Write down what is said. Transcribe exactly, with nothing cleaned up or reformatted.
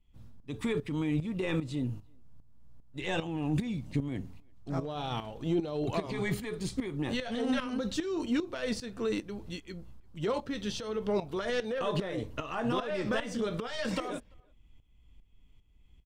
the Crip community, you damaging the L M P community. Wow, you know. Um, can we flip the script now? Yeah, and now, but you, you basically, you, your picture showed up on Vlad and everything. Okay, uh, I know. Vlad, basically, Vlad started.